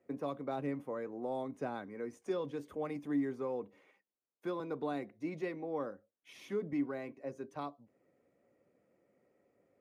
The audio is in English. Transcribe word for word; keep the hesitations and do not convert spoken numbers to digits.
been talking about him for a long time. You know, he's still just twenty-three years old. Fill in the blank. D J Moore should be ranked as the top